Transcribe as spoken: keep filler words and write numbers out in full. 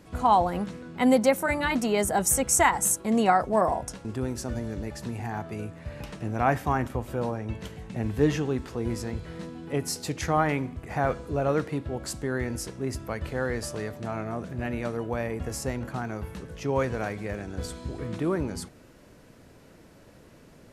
calling, and the differing ideas of success in the art world. Doing something that makes me happy and that I find fulfilling and visually pleasing, it's to try and have, let other people experience, at least vicariously, if not in, other, in any other way, the same kind of joy that I get in, this, in doing this.